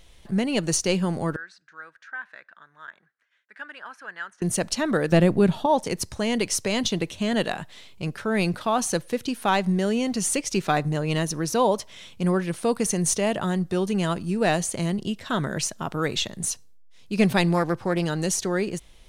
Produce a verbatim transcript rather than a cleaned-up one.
Many of the stay-home orders drove traffic online. The company also announced in September that it would halt its planned expansion to Canada, incurring costs of fifty-five million dollars to sixty-five million dollars as a result, in order to focus instead on building out U S and e-commerce operations. You can find more reporting on this story